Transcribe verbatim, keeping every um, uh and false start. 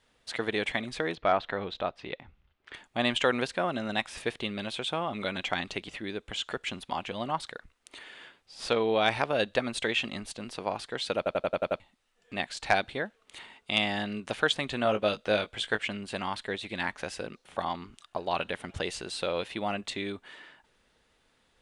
Oscar Video Training Series by Oscar Host dot C A. My name is Jordan Visco, and in the next fifteen minutes or so I'm going to try and take you through the prescriptions module in Oscar. So I have a demonstration instance of Oscar set up next tab here, and the first thing to note about the prescriptions in Oscar is you can access it from a lot of different places. So if you wanted to